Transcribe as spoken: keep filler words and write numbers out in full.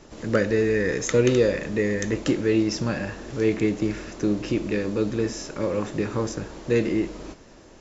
but the story ah the the kid very smart ah very creative to keep the burglars out of the house ah then it